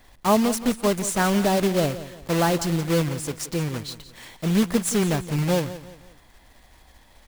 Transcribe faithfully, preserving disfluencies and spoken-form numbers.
Almost before the sound died away, the light in the room was extinguished, and he could see nothing more.